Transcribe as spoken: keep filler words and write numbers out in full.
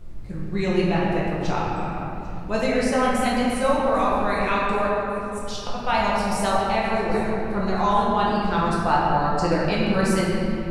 could really benefit from Shopify. Whether you're selling scented soap or offering outdoor, Shopify helps you sell everywhere, from their all-in-one e-commerce platform to their in-person